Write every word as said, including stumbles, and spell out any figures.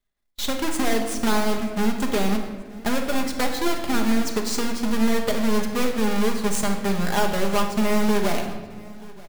shook his head, smiled, winked again, and with an expression of countenance which seemed to denote that he was greatly amused with something or other, walked merrily away.